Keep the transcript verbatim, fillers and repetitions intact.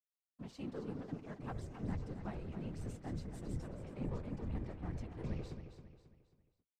Machine aluminum air cups connected by a unique suspension system enable independent articulation.